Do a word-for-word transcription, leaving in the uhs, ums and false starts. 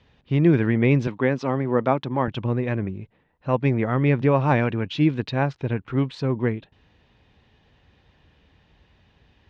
He knew the remains of Grant's army were about to march upon the enemy, helping the Army of the Ohio to achieve the task that had proved so great.